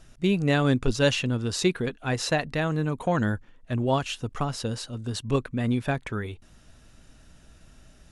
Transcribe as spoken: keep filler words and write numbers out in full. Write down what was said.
Being now in possession of the secret, I sat down in a corner and watched the process of this book manufactory.